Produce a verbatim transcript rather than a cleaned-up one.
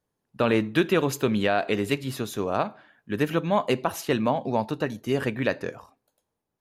Dans les Deuterostomia et les Ecdysozoa, le développement est partiellement ou en totalité régulateur.